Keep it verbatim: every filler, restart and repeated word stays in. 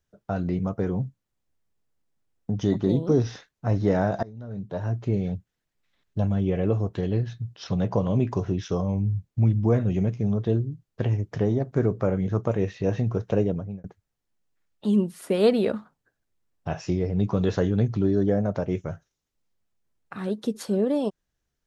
a Lima, Perú. Ok, Llegué y pues allá hay una ventaja que la mayoría de los hoteles son económicos y son muy buenos. Yo me quedé en un hotel tres estrellas, pero para mí eso parecía cinco estrellas, imagínate. ¿en serio? Así es, ni con desayuno incluido ya en la tarifa. Ay, qué chévere.